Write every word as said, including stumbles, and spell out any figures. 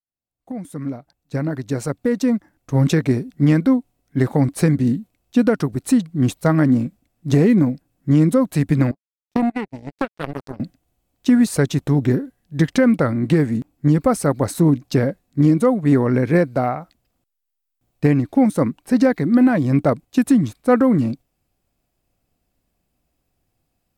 공সম라 자나게 자사 베징 존체게 년도 리콘 쳔비 지다 쪽비 찌 니상아니 제이노 년조 찌비노 지위사치 두게 딕템당 게비 니파사바 수제 년조 위올레 레다 데니 공섬 세자게 메나 연답 찌찌니 짜롱니